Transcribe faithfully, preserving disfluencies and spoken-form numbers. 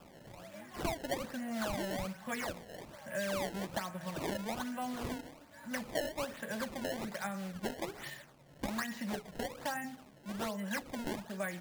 Dat een uh, project uh, in het kader van een urbanwandeling met oppers recommendeer ik aan boekings. Voor mensen die op de pop zijn, die wel een hut moeten waar je